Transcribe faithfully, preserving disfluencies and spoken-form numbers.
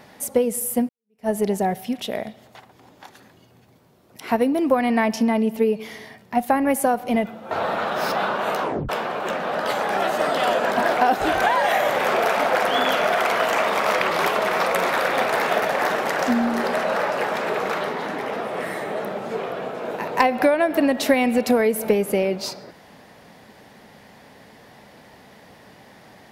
space simply because it is our future. Having been born in nineteen ninety-three, I find myself in a... oh. I've grown up in the transitory space age.